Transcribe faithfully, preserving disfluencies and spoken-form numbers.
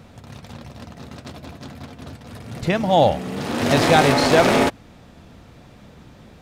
Tim Hall has got his seventy.